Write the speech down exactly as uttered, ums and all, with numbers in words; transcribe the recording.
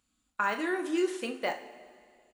Either of you think that